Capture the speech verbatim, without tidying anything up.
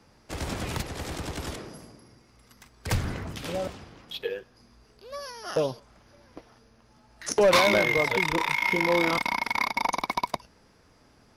Shit. Oh. What? I have a big